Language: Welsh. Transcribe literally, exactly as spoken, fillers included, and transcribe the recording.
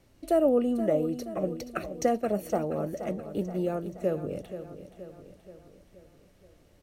ar ôl i'w wneud, ond ateb yr athrawon yn union gywir.